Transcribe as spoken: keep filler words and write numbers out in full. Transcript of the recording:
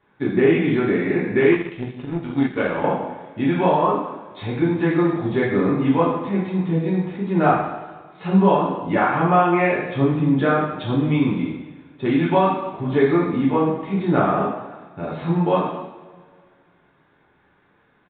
내일이죠, 내일. 내일 게스트는 누구일까요? 일 번 재근재근 구재근, 이 번 태진태진 태진아, 삼 번 야망의 전팀장 전민기. 자, 일 번 구재근, 이 번 태진아, 삼 번